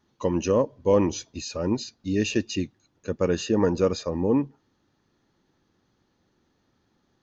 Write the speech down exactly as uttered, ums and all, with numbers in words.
com jo, bons i sans, i eixe xic que pareixia menjar-se el món...